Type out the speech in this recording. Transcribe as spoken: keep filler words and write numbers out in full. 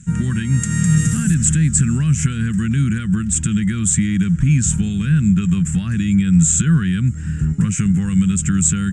Reporting, the United States and Russia have renewed efforts to negotiate a peaceful end to the fighting in Syria. Russian Foreign Minister Sergei